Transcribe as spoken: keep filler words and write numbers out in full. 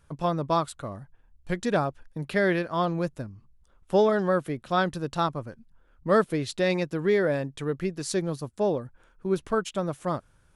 upon the boxcar, picked it up, and carried it on with them. Fuller and Murphy climbed to the top of it, Murphy staying at the rear end to repeat the signals of Fuller, who was perched on the front.